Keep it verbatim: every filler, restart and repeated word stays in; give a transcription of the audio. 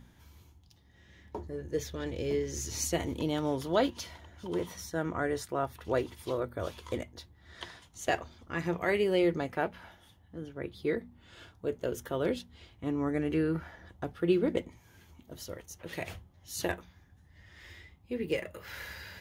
So this one is Satin Enamels White with some Artist Loft White Flow Acrylic in it. So I have already layered my cup, is right here, with those colors, and we're gonna do a pretty ribbon of sorts. Okay, so here we go.